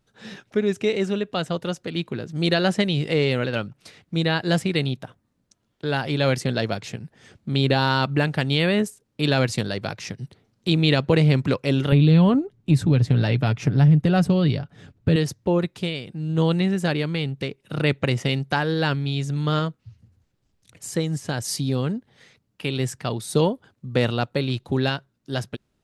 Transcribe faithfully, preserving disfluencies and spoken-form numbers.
Pero es que eso le pasa a otras películas. Mira la ceni eh, mira La Sirenita la, y la versión live action. Mira Blancanieves y la versión live action. Y mira, por ejemplo, El Rey León y su versión live action. La gente las odia, pero es porque no necesariamente representa la misma sensación que les causó ver la película, las películas